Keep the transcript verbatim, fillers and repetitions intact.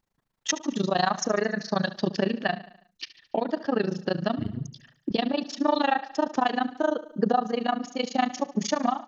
Çok ucuza ya, söylerim sonra totali de. Orada kalırız dedim. Yeme içme olarak da Tayland'da gıda zehirlenmesi yaşayan çokmuş ama